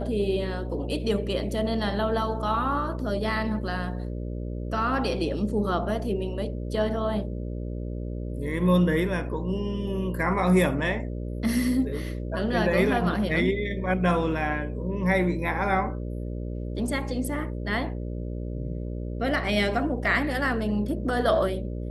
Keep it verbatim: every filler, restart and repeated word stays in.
thì cũng ít điều kiện, cho nên là lâu lâu có thời gian hoặc là có địa điểm phù hợp ấy thì mình mới chơi thôi. Cái môn đấy là cũng khá mạo hiểm đấy. Đúng rồi, cũng hơi mạo hiểm. Cái ban đầu là cũng hay bị ngã lắm. Chính xác, chính xác. Đấy. Với lại có một cái nữa là mình thích bơi lội.